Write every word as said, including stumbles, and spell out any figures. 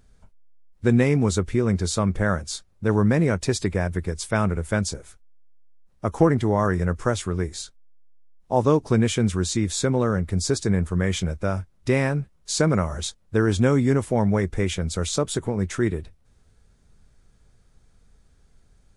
The name was appealing to some parents. There were many autistic advocates found it offensive. According to A R I in a press release. Although clinicians receive similar and consistent information at the D A N seminars, there is no uniform way patients are subsequently treated.